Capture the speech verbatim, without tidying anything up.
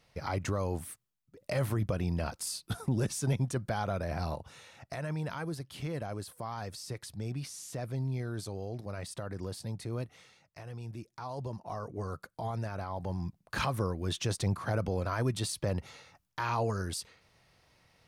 I drove everybody nuts listening to Bat Out of Hell. And I mean, I was a kid. I was five, six, maybe seven years old when I started listening to it. And I mean, the album artwork on that album cover was just incredible. And I would just spend hours